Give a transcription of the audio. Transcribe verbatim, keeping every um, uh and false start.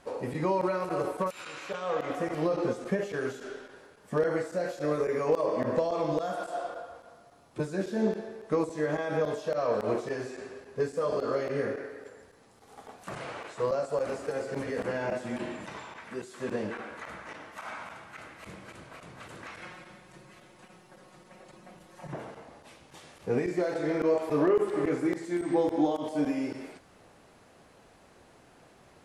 If you go around to the front of the shower, you take a look, there's pictures for every section where they go up. Your bottom left position goes to your handheld shower, which is this outlet right here. So that's why this guy's going to get down to this fitting. Now these guys are going to go up to the roof because these two both belong to the